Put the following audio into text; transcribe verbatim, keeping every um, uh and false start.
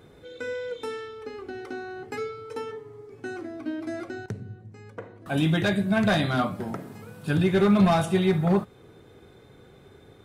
अली बेटा कितना टाइम है आपको? जल्दी करो, नमाज के लिए बहुत